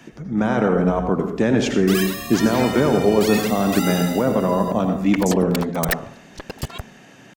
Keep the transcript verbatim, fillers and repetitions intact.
Matter in Operative Dentistry is now available as an on-demand webinar on viva learning dot com.